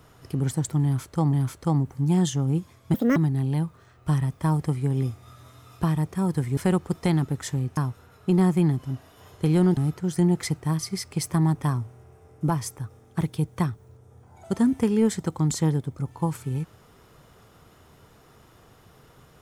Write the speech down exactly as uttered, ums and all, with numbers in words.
Και μπροστά στον εαυτό μου, εαυτό μου που μια ζωή, με να λέω παρατάω το βιολί. Παρατάω το βιολί. Φέρω ποτέ να παίξω έτσι. Είναι αδύνατον. Τελειώνω το έτος, δίνω εξετάσεις και σταματάω. Μπάστα. Αρκετά. Όταν τελείωσε το κονσέρτο του Προκόφιεφ,